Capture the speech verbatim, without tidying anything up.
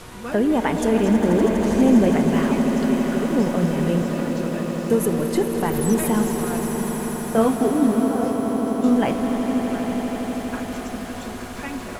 Tới nhà bạn chơi đến tối nên mời bạn bảo cứ ngủ ở nhà mình. Tôi dùng một chút và như sau: tớ cũng muốn lại